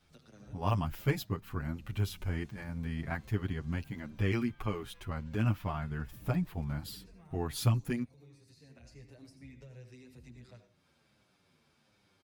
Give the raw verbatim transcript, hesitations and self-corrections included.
A lot of my Facebook friends participate in the activity of making a daily post to identify their thankfulness for something